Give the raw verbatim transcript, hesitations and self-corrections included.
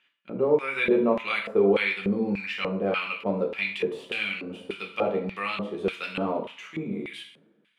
and although they did not like the way the moon shone down upon the painted stones with the budding branches of the gnarled trees,